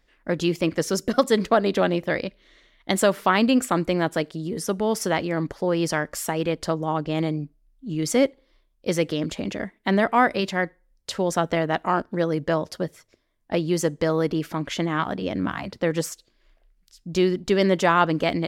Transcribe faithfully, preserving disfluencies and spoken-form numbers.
Or do you think this was built in twenty twenty-three? And so finding something that's like usable so that your employees are excited to log in and use it is a game changer. And there are H R tools out there that aren't really built with a usability functionality in mind. They're just do, doing the job and getting